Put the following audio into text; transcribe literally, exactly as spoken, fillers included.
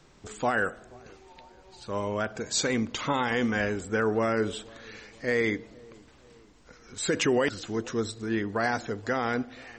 fire. So at the same time as there was a situation which was the wrath of God,